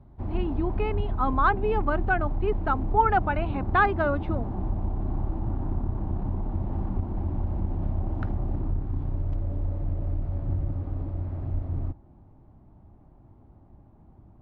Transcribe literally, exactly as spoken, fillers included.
યુકેની અમાનવીય વર્તણૂકથી સંપૂર્ણપણે હેબતાઈ ગયો છું.